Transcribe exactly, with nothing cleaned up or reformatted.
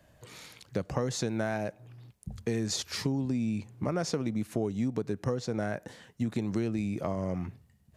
the person that is truly, not necessarily before you, but the person that you can really um,